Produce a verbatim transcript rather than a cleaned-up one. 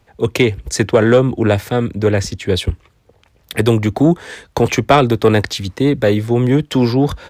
Ok, c'est toi l'homme ou la femme de la situation. Et donc du coup, quand tu parles de ton activité, bah, il vaut mieux toujours